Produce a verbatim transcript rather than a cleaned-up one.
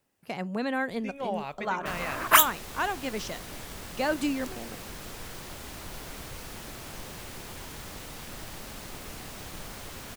Okay, and women aren't in the in, allowed it. Fine, I don't give a shit. Go do your manly.